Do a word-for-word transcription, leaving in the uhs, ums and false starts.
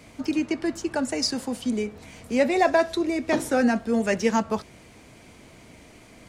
Quand il était petit, comme ça, il se faufilait. Et il y avait là-bas toutes les personnes un peu, on va dire, importantes.